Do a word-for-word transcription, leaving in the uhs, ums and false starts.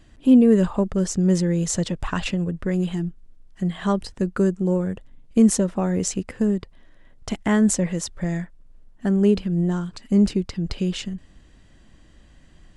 He knew the hopeless misery such a passion would bring him, and helped the good Lord, insofar as he could, to answer his prayer, and lead him not into temptation.